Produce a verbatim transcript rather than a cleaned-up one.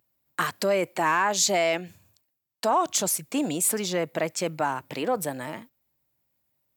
A to je tá, že to, čo si ty myslíš, že je pre teba prirodzené,